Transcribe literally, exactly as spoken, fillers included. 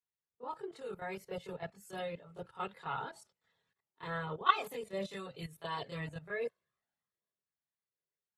Welcome to a very special episode of the podcast. Uh, why it's so special is that there is a very